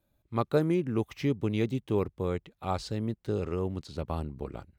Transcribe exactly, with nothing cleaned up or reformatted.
مقٲمی لوٗکھ چھِ بنیٲدی طور پٲٹھۍ آسٲمی تہٕ رٲومٕژ زبان بولان۔